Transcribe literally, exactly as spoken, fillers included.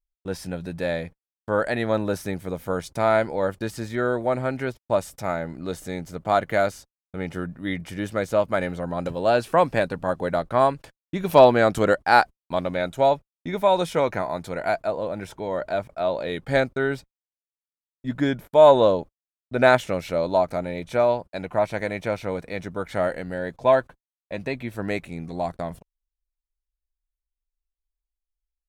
listen of the day. For anyone listening for the first time, or if this is your one hundredth plus time listening to the podcast, let me to reintroduce myself. My name is Armando Velez from Panther Parkway dot com. You can follow me on Twitter at Mondo Man twelve. You can follow the show account on Twitter at L O underscore F L A Panthers. You could follow the national show, Locked On N H L, and the Crosscheck N H L show with Andrew Berkshire and Mary Clark. And thank you for making the Locked On